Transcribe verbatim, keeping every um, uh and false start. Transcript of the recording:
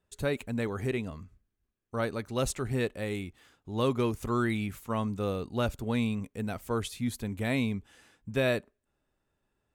take, and they were hitting them, right? Like Leicester hit a logo three from the left wing in that first Houston game that